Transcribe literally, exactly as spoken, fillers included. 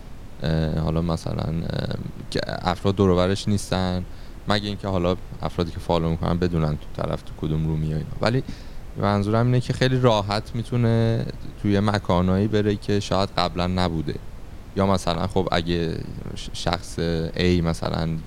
حالا مثلا که افراد دور و برش نیستن، مگه اینکه حالا افرادی که فالو میکنن بدونن تو طرف تو کدوم رومیه اینا. ولی منظورم اینه که خیلی راحت میتونه توی مکانایی بره که شاید قبلا نبوده، یا مثلا خب اگه شخص A مثلا